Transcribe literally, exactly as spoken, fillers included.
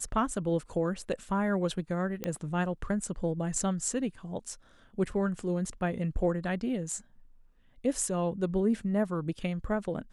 It's possible, of course, that fire was regarded as the vital principle by some city cults, which were influenced by imported ideas. If so, the belief never became prevalent,